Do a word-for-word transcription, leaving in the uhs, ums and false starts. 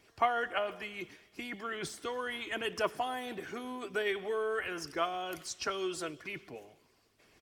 part of the Hebrew story, and it defined who they were as God's chosen people.